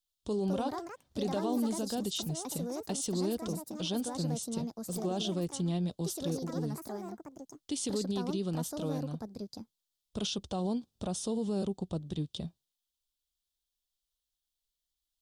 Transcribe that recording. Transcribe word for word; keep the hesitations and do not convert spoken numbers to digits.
Полумрак придавал мне загадочности, а силуэту — женственности, сглаживая тенями острые углы. «Ты сегодня игриво настроена», — прошептал он, просовывая руку под брюки.